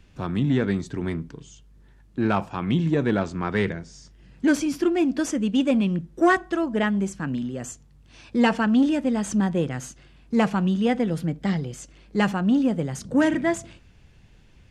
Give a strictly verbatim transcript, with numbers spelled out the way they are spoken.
Familia de instrumentos. La familia de las maderas. Los instrumentos se dividen en cuatro grandes familias. La familia de las maderas, la familia de los metales, la familia de las cuerdas